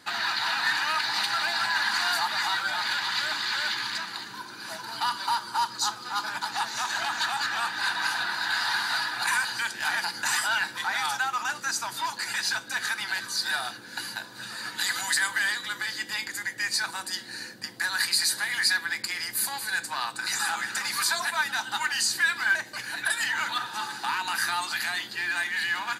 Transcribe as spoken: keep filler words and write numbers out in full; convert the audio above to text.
Hij heeft er nou nog heel tijd staan vlokken zo tegen die mensen, ja. Ik moest ook een heel klein beetje denken toen ik dit zag, dat die, die Belgische spelers hebben een keer die fof in het water gegooid. En die was zo bijna voor die zwemmen. En die ah, laat gaan als een geintje, zei ze, jongen.